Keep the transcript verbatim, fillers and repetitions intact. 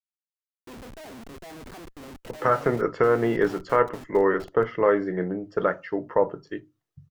A patent attorney is a type of lawyer specializing in intellectual property.